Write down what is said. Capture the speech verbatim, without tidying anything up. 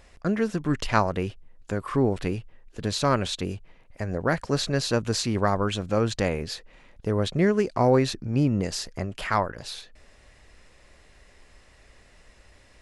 Under the brutality, the cruelty, the dishonesty, and the recklessness of the sea robbers of those days, there was nearly always meanness and cowardice.